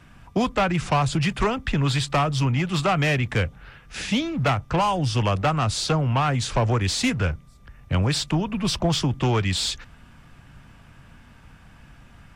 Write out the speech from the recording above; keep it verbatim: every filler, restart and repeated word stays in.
O tarifaço de Trump nos Estados Unidos da América. Fim da cláusula da nação mais favorecida? É um estudo dos consultores